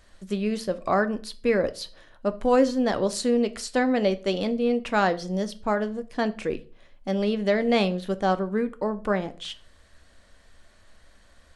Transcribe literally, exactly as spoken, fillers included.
the use of ardent spirits, a poison that will soon exterminate the Indian tribes in this part of the country and leave their names without a root or branch.